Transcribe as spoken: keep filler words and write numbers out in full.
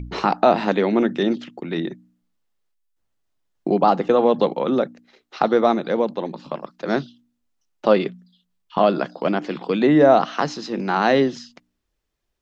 نحققها اليومين الجايين في الكلية. وبعد كده برضه بقول لك حابب اعمل ايه برضه لما اتخرج. تمام. طيب، هقول لك وانا في الكلية حاسس ان عايز